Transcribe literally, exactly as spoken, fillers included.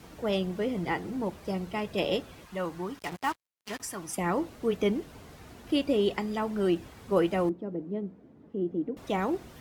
quen với hình ảnh một chàng trai trẻ, đầu búi chẵn tóc, rất xông xáo, vui tính. Khi thì anh lau người, gội đầu cho bệnh nhân, khi thì đút cháo,